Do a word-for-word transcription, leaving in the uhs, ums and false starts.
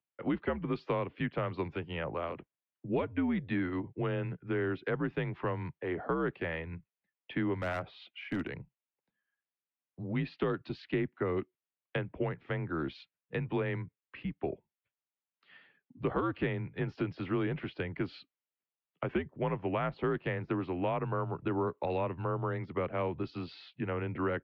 We've come to this thought a few times on Thinking Out Loud. What do we do when there's everything from a hurricane to a mass shooting? We start to scapegoat and point fingers and blame people. The hurricane instance is really interesting because I think one of the last hurricanes, there was a lot of murmur, there were a lot of murmurings about how this is, you know, an indirect